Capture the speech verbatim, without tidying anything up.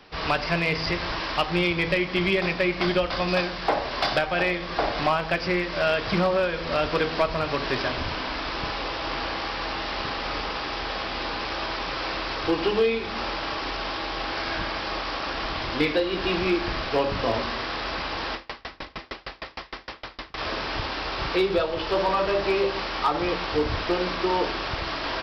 মাঝখানে এসছে। আপনি এই নেতাই টিভি আর নেতাই টিভি ডট কমের ব্যাপারে মার কাছে কীভাবে করে প্রার্থনা করতে চান? প্রথমেই নেতাজি টিভি ডট কম এই ব্যবস্থাপনাটাকে আমি অত্যন্ত